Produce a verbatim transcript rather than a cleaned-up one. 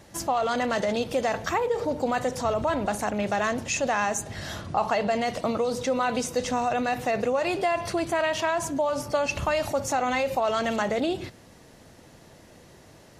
فعالان مدنی که در قید حکومت طالبان به سر میبرند شده است. آقای بنت امروز جمعه بیست و چهارم فوریه در توییترش از بازداشت‌های خودسرانه فعالان مدنی